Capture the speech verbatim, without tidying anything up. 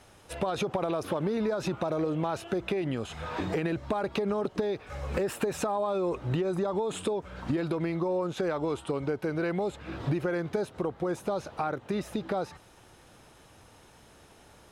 Espacio para las familias y para los más pequeños en el Parque Norte este sábado diez de agosto y el domingo once de agosto, donde tendremos diferentes propuestas artísticas.